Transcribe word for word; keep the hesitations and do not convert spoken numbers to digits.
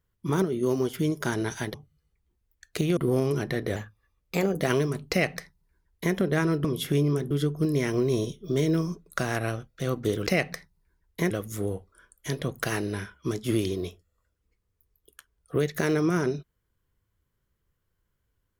Man oywomo cwiny Kana adada kï yoo dwong adada. En odange matek, ëntö dhanö dong cwiny na ducu kunïang nï meno kara pe obedo tëk ëntö labwor ëntö Kana ma jwï ni. Rwet Kana man